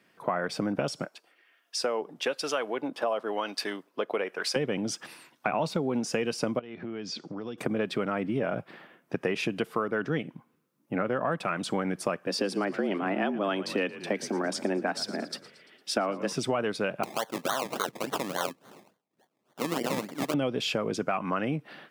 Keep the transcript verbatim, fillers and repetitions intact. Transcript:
require some investment. So just as I wouldn't tell everyone to liquidate their savings, I also wouldn't say to somebody who is really committed to an idea that they should defer their dream. You know, there are times when it's like, this is my dream. I am willing to take some risk and investment. So this is why there's a, a healthy balance. Even though this show is about money,